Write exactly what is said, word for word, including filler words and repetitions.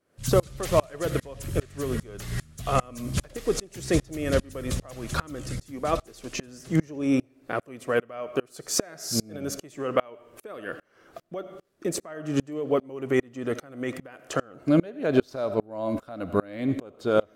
So first of all, I read the book, and it's really good. Um, I think what's interesting to me, and everybody's probably commented to you about this, which is usually athletes write about their success, mm. and in this case you wrote about failure. What inspired you to do it? What motivated you to kind of make that turn? Now, maybe I just have a wrong kind of brain, but uh,